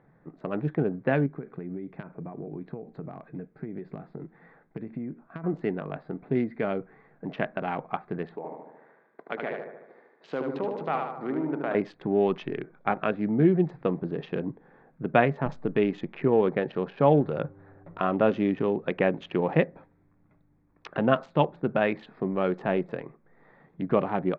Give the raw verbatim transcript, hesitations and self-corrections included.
So I'm just going to very quickly recap about what we talked about in the previous lesson. But if you haven't seen that lesson, please go and check that out after this one. Okay, so we talked about bringing the bass towards you, and as you move into thumb position, the bass has to be secure against your shoulder and, as usual, against your hip. And that stops the bass from rotating. You've got to have your